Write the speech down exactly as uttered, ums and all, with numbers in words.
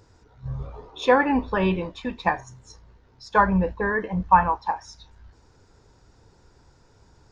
Sheridan played in two Tests, starting the third and final Test.